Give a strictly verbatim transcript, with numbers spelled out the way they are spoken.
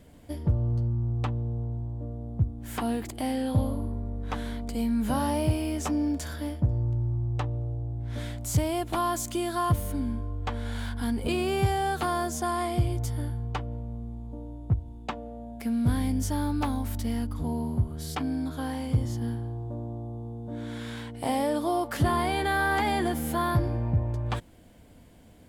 folgt Elro dem weisen Tritt. Zebras, Giraffen an ihrer Seite, gemeinsam auf der großen Reise. Elro, kleiner Elefant,